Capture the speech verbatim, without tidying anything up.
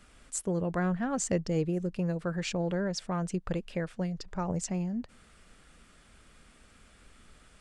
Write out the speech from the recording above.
"It's the little brown house," said Davy, looking over her shoulder as Phronsie put it carefully into Polly's hand.